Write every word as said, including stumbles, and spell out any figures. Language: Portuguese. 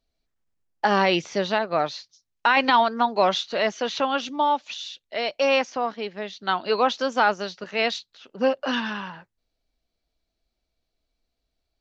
Ah, isso eu já gosto. Ai, não, não gosto. Essas são as mofes. É, é só horríveis. Não, eu gosto das asas. De resto, ah,